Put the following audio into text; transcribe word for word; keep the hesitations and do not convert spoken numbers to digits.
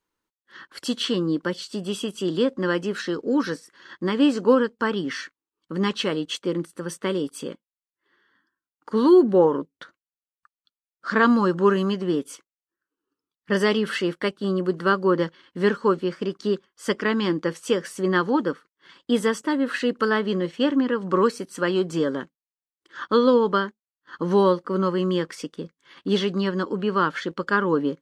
в течение почти десяти лет наводивший ужас на весь город Париж в начале четырнадцатого столетия. Клуборут, хромой бурый медведь, разоривший в какие-нибудь два года в верховьях реки Сакраменто всех свиноводов и заставивший половину фермеров бросить свое дело. Лоба, волк в Новой Мексике, ежедневно убивавший по корове